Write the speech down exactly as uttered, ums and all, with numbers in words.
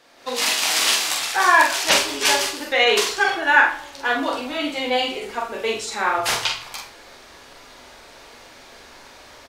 Bag, taking you guys to the beach. A couple of that. And what you really do need is a couple of beach towels.